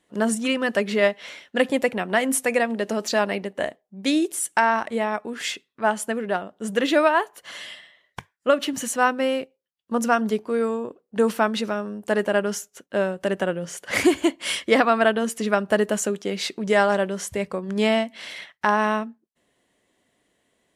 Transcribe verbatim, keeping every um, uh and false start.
nasdílíme, takže mrkněte k nám na Instagram, kde toho třeba najdete víc a já už vás nebudu dál zdržovat. Loučím se s vámi, moc vám děkuju, doufám, že vám tady ta radost, uh, tady ta radost, já mám radost, že vám tady ta soutěž udělala radost jako mě a